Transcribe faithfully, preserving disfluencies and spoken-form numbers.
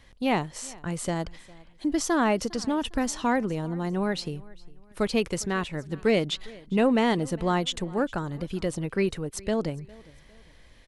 Yes, I said, and besides, it does not press hardly on the minority. For take this matter of the bridge, no man is obliged to work on it if he doesn't agree to its building.